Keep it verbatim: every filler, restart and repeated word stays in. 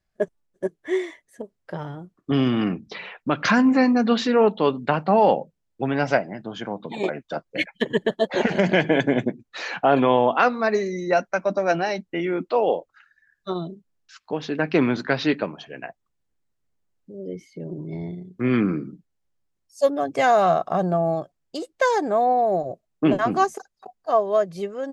そっか。うん。まあ、完全など素人だと、ごめんなさいね。ど素人とか言っちゃって。あの、あんまりやったことがないっていうと、うん、少しだけ難しいかもしれない。そうですよね。うん。その、じゃあ、あの、板の長さとかは自分